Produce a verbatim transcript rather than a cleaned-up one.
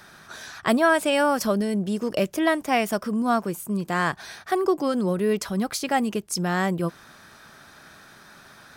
안녕하세요. 저는 미국 애틀란타에서 근무하고 있습니다. 한국은 월요일 저녁 시간이겠지만 여...